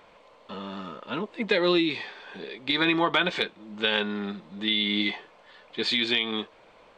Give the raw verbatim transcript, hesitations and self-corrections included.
uh, I don't think that really gave any more benefit than the just using